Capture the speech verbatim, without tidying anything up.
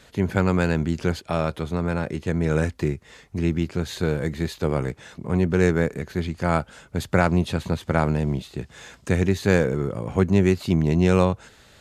tím fenoménem Beatles, a to znamená i těmi lety, kdy Beatles existovali. Oni byli, ve, jak se říká, ve správný čas na správném místě. Tehdy se hodně věcí měnilo.